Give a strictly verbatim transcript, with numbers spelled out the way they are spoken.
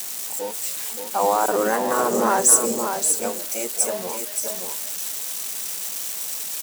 awarura n'amazi yawutetsemo